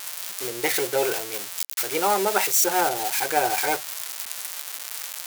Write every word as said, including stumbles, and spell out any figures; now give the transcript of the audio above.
من داخل الدولة الألماني. فدي نوعا ما بحسها حاجة حاجة